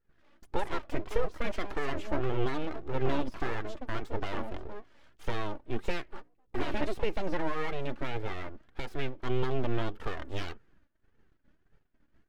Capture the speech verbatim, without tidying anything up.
But up to two creature cards from your non-removed cards onto the battlefield. So you can't, it can't just be things that are already in your graveyard. It has to be among the milled cards, yeah.